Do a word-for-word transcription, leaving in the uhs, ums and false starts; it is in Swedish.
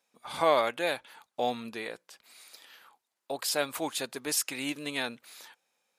hörde om det. Och sen fortsätter beskrivningen